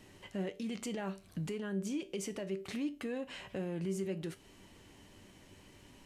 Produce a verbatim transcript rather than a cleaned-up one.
Euh, il était là dès lundi et c'est avec lui que euh, les évêques de